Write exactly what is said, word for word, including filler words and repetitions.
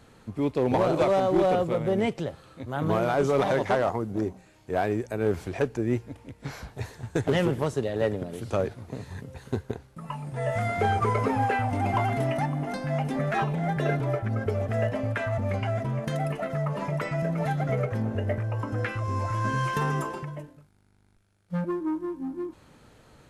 كمبيوتر ومعروض على الكمبيوتر وبنكله. ما انا عايز اقول لحضرتك حاجه يا محمود بيه، يعني انا في الحته دي هنعمل فاصل اعلاني معلش. طيب